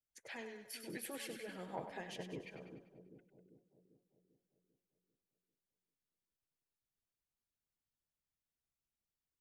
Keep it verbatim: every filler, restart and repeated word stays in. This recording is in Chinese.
看出一出是不是很好看？山顶上，